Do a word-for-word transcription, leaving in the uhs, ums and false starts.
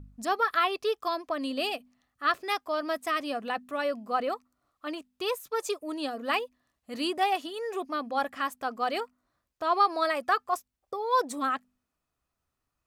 जब आइटी कम्पनीले आफ्ना कर्मचारीहरूलाई प्रयोग गऱ्यो अनि त्यसपछि उनीहरूलाई हृदयहीन रूपमा बर्खास्त गऱ्यो तब मलाई त कस्तो झ्वाँक्।